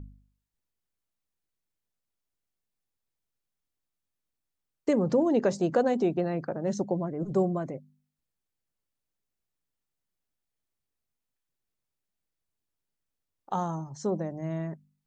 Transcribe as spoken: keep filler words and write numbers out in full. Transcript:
でもどうにかして行かないといけないからね、そこまで、うどんまで。ああ、そうだよね。